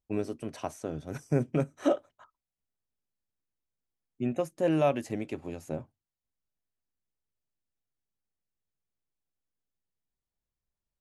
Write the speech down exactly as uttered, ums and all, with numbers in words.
보면서 좀 잤어요, 저는. 인터스텔라를 재밌게 보셨어요?